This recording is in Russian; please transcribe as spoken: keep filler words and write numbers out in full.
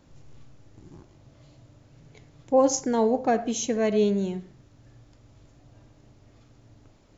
пост наука о пищеварении